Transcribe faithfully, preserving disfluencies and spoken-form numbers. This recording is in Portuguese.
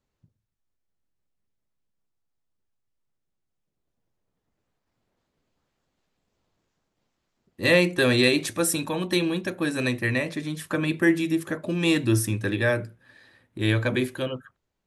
É, então, e aí, tipo assim, como tem muita coisa na internet, a gente fica meio perdido e fica com medo, assim, tá ligado? E aí eu acabei ficando.